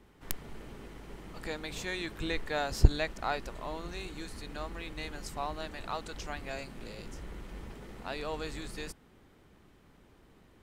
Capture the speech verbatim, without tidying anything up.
Okay, make sure you click uh, select item only, use the memory name as file name and auto triangulate. I always use this.